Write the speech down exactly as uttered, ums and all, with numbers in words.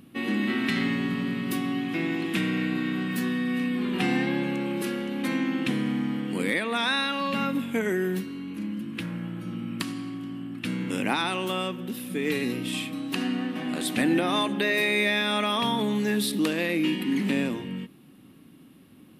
Well, I love her, but I love to fish. I spend all day out on this lake in hell.